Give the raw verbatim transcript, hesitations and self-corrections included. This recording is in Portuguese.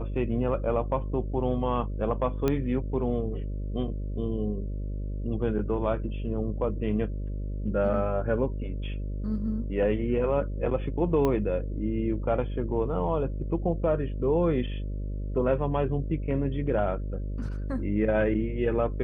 feirinha, ela, ela passou por uma, ela passou e viu por um, um, um, um vendedor lá que tinha um quadrinho da Hello Kitty. Uhum. E aí ela, ela ficou doida. E o cara chegou, não, olha, se tu comprares dois, tu leva mais um pequeno de graça. E aí ela